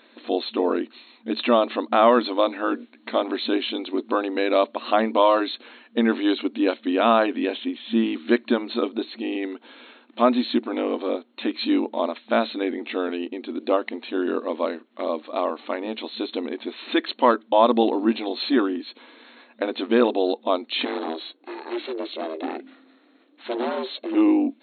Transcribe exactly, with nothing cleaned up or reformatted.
full story. It's drawn from hours of unheard conversations with Bernie Madoff behind bars, interviews with the F B I, the S E C, victims of the scheme. Ponzi Supernova takes you on a fascinating journey into the dark interior of our, of our financial system. It's a six-part Audible original series, and it's available on channels who